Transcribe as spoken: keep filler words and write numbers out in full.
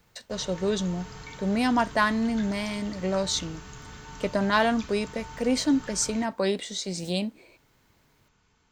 τος οδούς μου, του μία αμαρτάνην με εν γλώσσι μου, και τον άλλον που είπε «κρίσον πεσίν από ύψους εις γην,